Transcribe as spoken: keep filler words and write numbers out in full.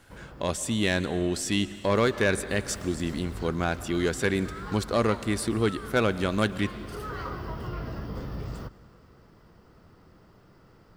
A C N O C, a Reuters exkluzív információja szerint most arra készül, hogy feladja Nagy-Brit